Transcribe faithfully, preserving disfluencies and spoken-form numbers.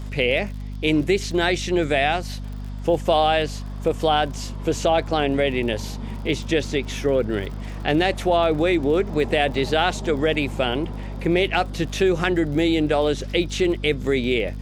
repair in this nation of ours for fires, for floods, for cyclone readiness is just extraordinary. And that's why we would, with our Disaster Ready Fund, commit up to two hundred million dollars each and every year.